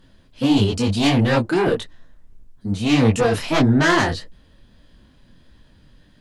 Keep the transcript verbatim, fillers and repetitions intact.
He did you no good, and you drove him mad.